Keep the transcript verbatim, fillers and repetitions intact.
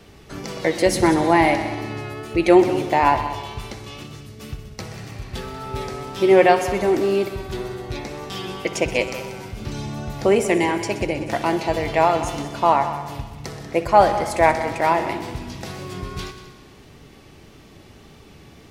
or just run away. We don't need that. You know what else we don't need? A ticket. Police are now ticketing for untethered dogs in the car. They call it distracted driving.